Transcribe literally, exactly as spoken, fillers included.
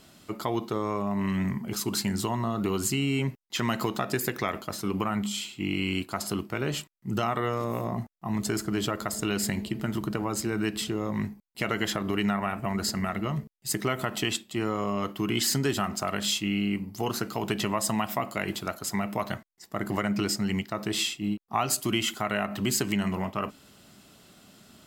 caută excursii în zonă de o zi. Cel mai căutat este clar Castelul Branci și Castelul Peleș, dar am înțeles că deja castelele se închid pentru câteva zile, deci chiar dacă și-ar dori, n-ar mai avea unde să meargă. Este clar că acești turiști sunt deja în țară și vor să caute ceva să mai facă aici, dacă se mai poate. Se pare că variantele sunt limitate și alți turiști care ar trebui să vină în următoarea